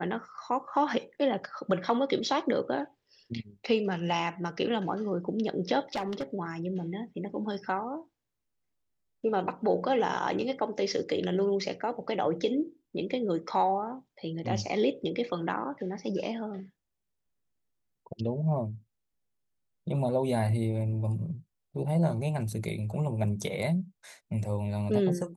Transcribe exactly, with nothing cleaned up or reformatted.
và nó khó khó hiểu, ý là mình không có kiểm soát được á. Ừm. Khi mà làm mà, kiểu là, mọi người cũng nhận chớp trong chớp ngoài như mình á, thì nó cũng hơi khó. Nhưng mà bắt buộc á là ở những cái công ty sự kiện là luôn luôn sẽ có một cái đội chính, những cái người core á, thì người ta Ừm. sẽ lead những cái phần đó thì nó sẽ dễ hơn. Cũng đúng hơn. Nhưng mà lâu dài thì mình tôi thấy là cái ngành sự kiện cũng là một ngành trẻ, thường thường là người ta có Ừm. sức